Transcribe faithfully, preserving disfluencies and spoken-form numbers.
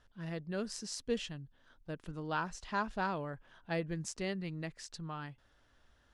I had no suspicion that for the last half hour I had been standing next to my